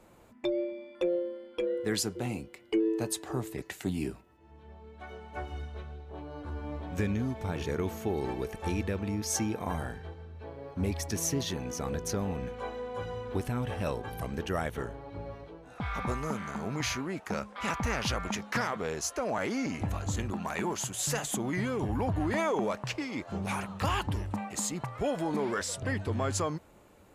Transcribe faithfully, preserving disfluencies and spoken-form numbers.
There's a bank that's perfect for you. The new Pajero Full with A W C R makes decisions on its own without help from the driver. A banana, o mexerica e até a jabuticaba estão aí, fazendo o maior sucesso e eu, logo eu, aqui, largado. Esse povo não respeita mais a